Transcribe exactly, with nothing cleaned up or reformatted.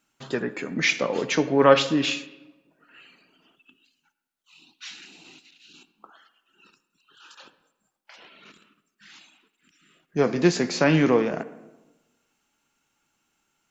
gerekiyormuş da o çok uğraşlı iş. Ya bir de seksen euro yani.